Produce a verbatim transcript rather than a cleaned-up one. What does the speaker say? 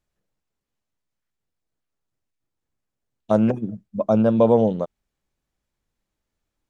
Annem, annem babam onlar.